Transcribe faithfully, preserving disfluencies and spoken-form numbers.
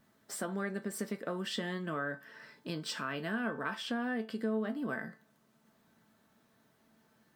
somewhere in the Pacific Ocean or in China or Russia. It could go anywhere.